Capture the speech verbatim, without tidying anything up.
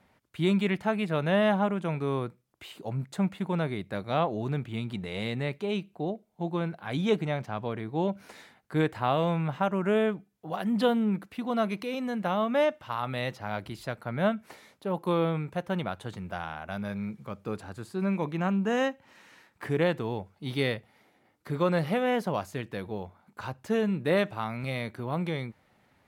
비행기를 타기 전에 하루 정도 피, 엄청 피곤하게 있다가 오는 비행기 내내 깨있고 혹은 아예 그냥 자버리고 그 다음 하루를 완전 피곤하게 깨있는 다음에 밤에 자기 시작하면 조금 패턴이 맞춰진다라는 것도 자주 쓰는 거긴 한데 그래도 이게 그거는 해외에서 왔을 때고 같은 내 방의 그 환경인